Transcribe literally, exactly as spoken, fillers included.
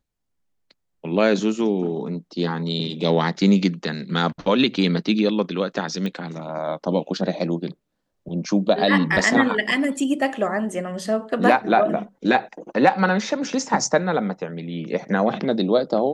والله يا زوزو، انت يعني جوعتيني جدا. ما بقول لك ايه، ما تيجي يلا دلوقتي اعزمك على طبق كشري حلو كده ونشوف بقى لا، ال... بس انا اللي انا انا تيجي تاكله عندي، انا مش هبقى لا باكله لا لا بره. لا لا، ما انا مش مش لسه هستنى لما تعمليه. احنا واحنا دلوقتي اهو